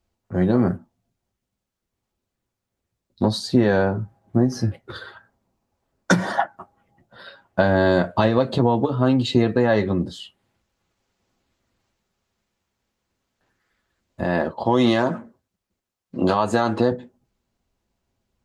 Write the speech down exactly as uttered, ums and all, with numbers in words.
Öyle mi? Nasıl ya? Neyse. Ee, ayva kebabı hangi şehirde yaygındır? Ee, Konya, Gaziantep,